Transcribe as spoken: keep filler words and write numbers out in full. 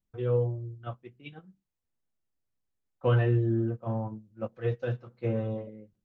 abrió una oficina con, el, con los proyectos estos que,